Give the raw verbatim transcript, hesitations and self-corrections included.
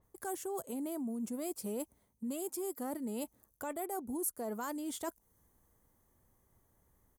કશું એને મૂંઝવે છે ને જે ઘરને કડડભૂસ કરવાની શક્તિ